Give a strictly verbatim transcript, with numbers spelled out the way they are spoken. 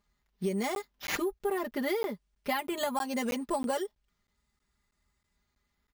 என்ன சூப்பரா இருக்குது, கேண்டீன்ல வாங்கின வெண்பொங்கல்.